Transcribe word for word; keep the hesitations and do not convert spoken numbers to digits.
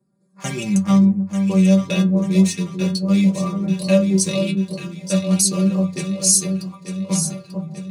همین هم باید در مورد شدت‌های آرام‌تر زمین در مسائل عاطفی صحبت کنیم.